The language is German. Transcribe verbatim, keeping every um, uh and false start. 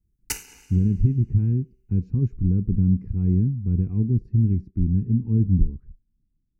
Seine Tätigkeit als Schauspieler begann Kreie bei der August-Hinrichs-Bühne in Oldenburg.